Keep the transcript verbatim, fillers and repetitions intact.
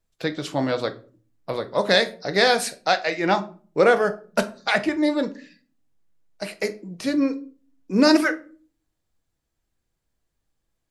take this for me. I was like, I was like, okay, I guess, I, I you know, whatever. I didn't even, I, it didn't, none of it.